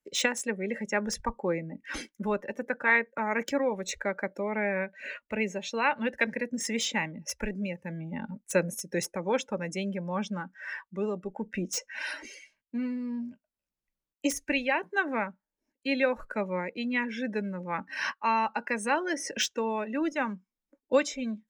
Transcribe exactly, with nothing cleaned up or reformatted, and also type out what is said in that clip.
счастливы или хотя бы спокойны. Вот, это такая а, рокировочка, которая произошла, но это конкретно с вещами, с предметами ценности, то есть того, что на деньги можно было бы купить. М, Из приятного и легкого, и неожиданного а, оказалось, что людям очень